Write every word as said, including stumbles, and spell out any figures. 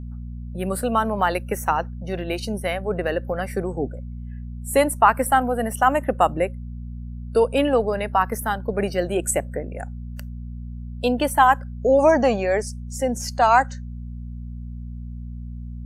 ये मुसलमान ममालिक के साथ जो रिलेशंस हैं वो डेवलप होना शुरू हो गए। Since Pakistan was an Islamic Republic, तो इन लोगों ने पाकिस्तान को बड़ी जल्दी एक्सेप्ट कर लिया। इनके साथ over the years since start